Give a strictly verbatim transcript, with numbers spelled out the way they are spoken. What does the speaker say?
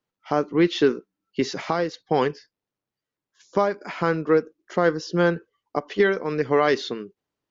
had reached his highest point, five hundred tribesmen appeared on the horizon.